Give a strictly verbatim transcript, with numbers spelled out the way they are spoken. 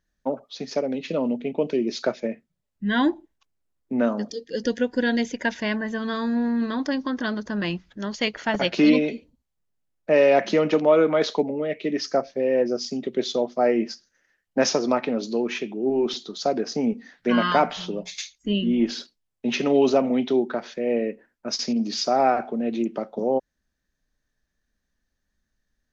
Não, sinceramente não, nunca encontrei esse café. Não? Eu Não. tô, eu tô procurando esse café, mas eu não, não tô encontrando também. Não sei o que fazer. Pelo que. Aqui, é, aqui onde eu moro, o mais comum é aqueles cafés assim que o pessoal faz nessas máquinas Dolce Gusto, sabe assim? Vem na Ah, tá. cápsula. Sim. Isso. A gente não usa muito o café assim de saco, né, de pacote.